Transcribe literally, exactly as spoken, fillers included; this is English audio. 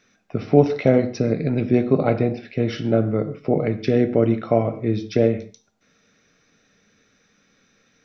The fourth character in the vehicle identification number for a J-body car is J.